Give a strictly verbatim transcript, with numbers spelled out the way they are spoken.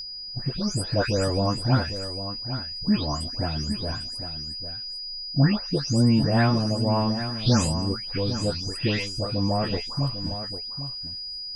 The people sat there a long time, there a long time. A long time was that. When he was leaning down on the wrong thing, which was just the shape of a marble coffin.